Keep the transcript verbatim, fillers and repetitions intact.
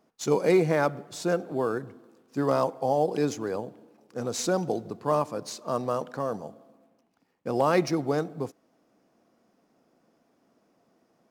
So Ahab sent word throughout all Israel and assembled the prophets on Mount Carmel. Elijah went before